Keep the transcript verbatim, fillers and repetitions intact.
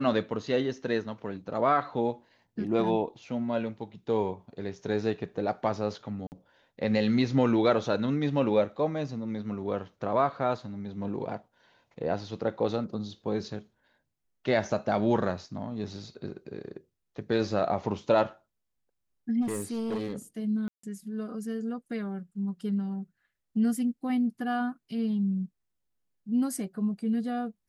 bueno, de por sí hay estrés, ¿no? Por el trabajo, y Ujú. luego súmale un poquito el estrés de que te la pasas como en el mismo lugar, o sea, en un mismo lugar comes, en un mismo lugar trabajas, en un mismo lugar eh, haces otra cosa, entonces puede ser que hasta te aburras, ¿no? Y eso es, eh, eh, te empiezas a, a frustrar. Ay, sí, Este, este no, es lo, o sea, es lo peor, como que no, no se encuentra en, no sé, como que uno ya